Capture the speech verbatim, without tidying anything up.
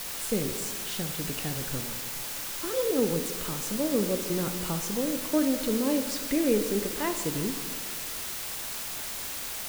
"Since," shouted the Caterpillar, "I don't know what's possible or what's not possible according to my experience and capacity."